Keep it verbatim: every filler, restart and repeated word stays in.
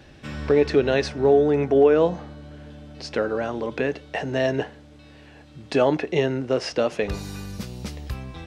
Bring it to a nice rolling boil, stir it around a little bit, and then dump in the stuffing.